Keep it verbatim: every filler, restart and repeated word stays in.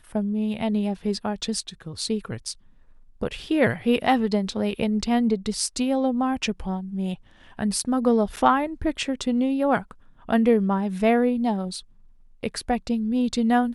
from me any of his artistical secrets, but here he evidently intended to steal a march upon me and smuggle a fine picture to New York under my very nose, expecting me to know